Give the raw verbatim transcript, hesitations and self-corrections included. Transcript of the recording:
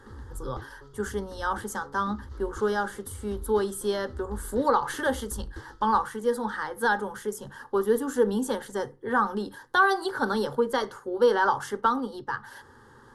择，就是你要是想当，比如说要是去做一些，比如说服务老师的事情，帮老师接送孩子啊这种事情，我觉得就是明显是在让利。当然你可能也会在图未来老师帮你一把。